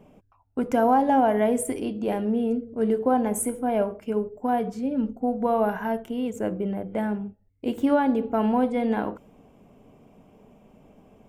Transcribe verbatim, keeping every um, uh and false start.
Utawala wa Rais Idi Amin ulikuwa na sifa ya ukiukwaji mkubwa wa haki za binadamu, ikiwa ni pamoja na